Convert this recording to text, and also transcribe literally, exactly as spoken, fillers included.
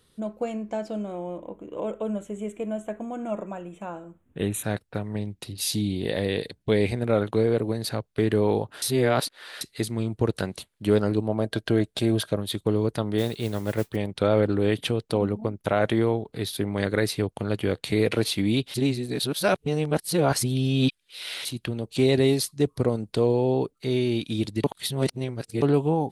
no cuentas o no, o, o- o no sé si es que no está como normalizado. Exactamente, sí, eh, puede generar algo de vergüenza, pero seas es muy importante. Yo en algún momento tuve que buscar un psicólogo también y no me arrepiento de haberlo hecho, todo lo Ujú. contrario, estoy muy agradecido con la ayuda que recibí. Si dices de eso, está bien, se va así. Si tú no quieres de pronto eh, ir de no es ni más que psicólogo,